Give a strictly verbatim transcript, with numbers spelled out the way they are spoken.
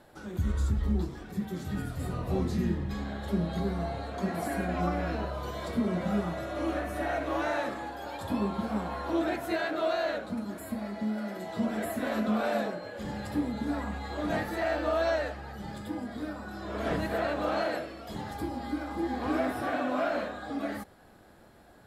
Największy ból, gdy ktoś list zawodzi. Kto gra? Connexion Noel. Kto gra? Connexion Noel. Kto gra? Connexion Noel. Connexion Noel. Connexion Noel. Kto gra? Connexion Noel. Kto gra? Connexion Noel. Kto gra? Connexion Noel.